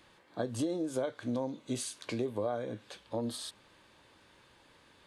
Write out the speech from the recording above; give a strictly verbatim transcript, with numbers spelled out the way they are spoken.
А день за окном истлевает, он